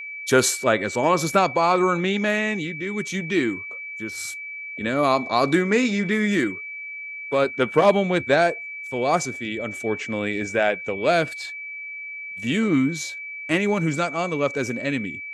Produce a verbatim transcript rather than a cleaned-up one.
just like, as long as it's not bothering me, man, you do what you do. Just, you know, I'll, I'll do me, you do you. But the problem with that philosophy, unfortunately, is that the left views anyone who's not on the left as an enemy.